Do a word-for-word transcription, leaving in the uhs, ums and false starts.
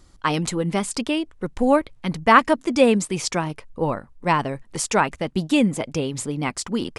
I am to investigate, report, and back up the Damesley strike, or rather, the strike that begins at Damesley next week.